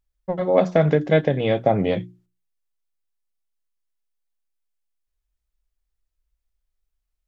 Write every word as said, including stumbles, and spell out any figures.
Juego bastante entretenido también.